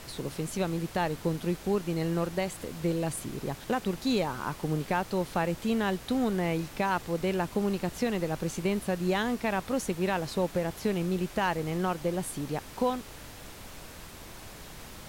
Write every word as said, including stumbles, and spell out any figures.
sull'offensiva militare contro i curdi nel nord-est della Siria. La Turchia ha comunicato Fahrettin Altun, il capo della comunicazione della presidenza di Ankara, proseguirà la sua operazione militare nel nord della Siria con